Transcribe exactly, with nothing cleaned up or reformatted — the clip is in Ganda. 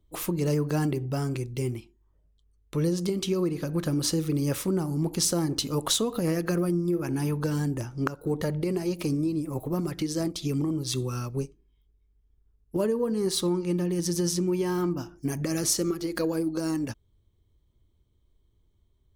okufugira Uganda ebbanga eddene. Pulezidenti Yoweri Kaguta Museveni yafuna omukisa nti okusooka yayagalwa nnyo bannayuganda nga kw'otadde naye kennyini okubamatiza nti ye mununuzi waabwe. Waliwo n'ensonga endala ezize zimuyamba naddala ssemateeka wa Uganda.